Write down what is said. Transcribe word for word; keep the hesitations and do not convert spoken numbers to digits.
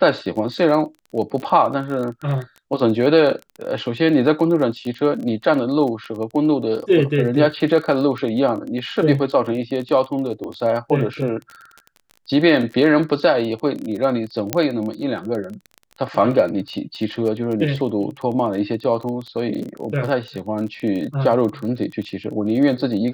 太喜欢。虽然我不怕，但是我总觉得，呃，首先你在公路上骑车，你占的路是和公路的对对人家汽车开的路是一样的，你势必会造成一些交通的堵塞，或者是即便别人不在意，会你让你总会有那么一两个人他反感你骑骑车，就是你速度拖慢了一些交通，所以我不太喜欢去加入群体去骑车，我宁愿自己一